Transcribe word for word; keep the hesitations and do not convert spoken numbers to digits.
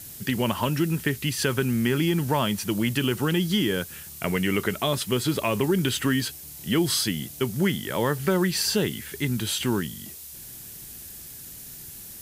the one hundred fifty-seven million rides that we deliver in a year, and when you look at us versus other industries, you'll see that we are a very safe industry.